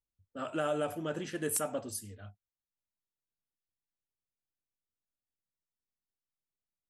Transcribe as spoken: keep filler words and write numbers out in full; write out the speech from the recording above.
La, la- la fumatrice del sabato sera.